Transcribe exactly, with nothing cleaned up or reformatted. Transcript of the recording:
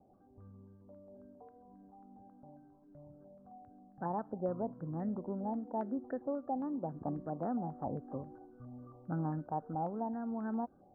para pejabat dengan dukungan Kadis Kesultanan Banten pada masa itu mengangkat Maulana Muhammad